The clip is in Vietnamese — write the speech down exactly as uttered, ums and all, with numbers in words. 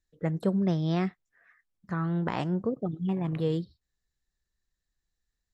Làm chung nè. Còn bạn cuối tuần hay làm gì?